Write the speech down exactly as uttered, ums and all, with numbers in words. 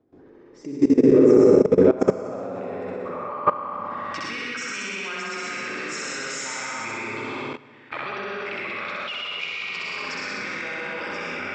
Себе продвигаться. Теперь к смене власти следует создать самую белую. Об этом репортаж Владимира